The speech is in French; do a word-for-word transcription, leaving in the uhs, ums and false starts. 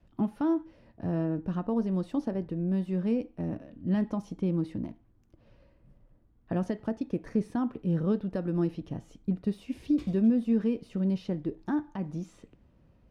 Enfin, euh, par rapport aux émotions, ça va être de mesurer euh, l'intensité émotionnelle. Alors cette pratique est très simple et redoutablement efficace. Il te suffit de mesurer sur une échelle de un à dix